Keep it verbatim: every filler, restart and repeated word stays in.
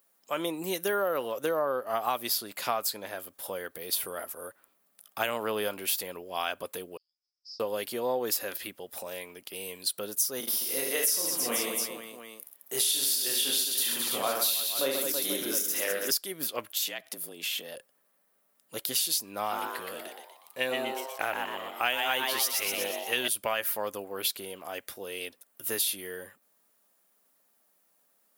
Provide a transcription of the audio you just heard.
I mean, yeah, there are there are uh, obviously C O D's going to have a player base forever. I don't really understand why, but they will. So, like, you'll always have people playing the games, but it's like, it, it's, it's, it's, it's just, it's just too much. Like, this game is terrible. This game is objectively shit. Like, it's just not good. And, I don't know, I, I just hate it. It was by far the worst game I played this year.